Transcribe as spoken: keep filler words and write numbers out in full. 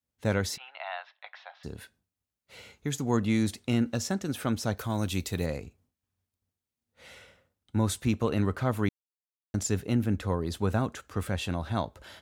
that are seen as excessive. Here's the word used in a sentence from Psychology Today. Most people in recovery do extensive inventories without professional help.